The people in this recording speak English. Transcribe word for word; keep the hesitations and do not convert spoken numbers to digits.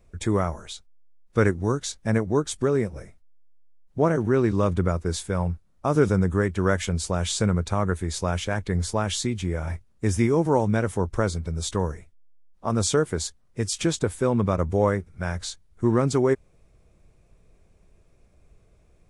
or two hours. But it works, and it works brilliantly. What I really loved about this film, other than the great direction slash cinematography slash acting slash C G I, is the overall metaphor present in the story. On the surface, it's just a film about a boy, Max, who runs away